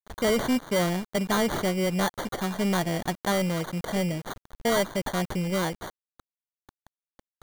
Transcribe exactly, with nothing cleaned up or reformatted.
Josie Phil advised Sylvia not to tell her mother of Eleanor's internment, or of her taunting words.